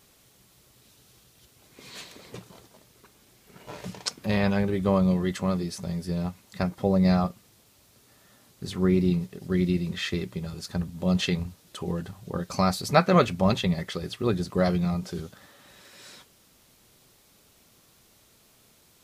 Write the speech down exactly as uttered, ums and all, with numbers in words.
And I'm going to be going over each one of these things, you know, kind of pulling out this radiating, radiating shape, you know, this kind of bunching toward where it clasps. It's not that much bunching, actually. It's really just grabbing onto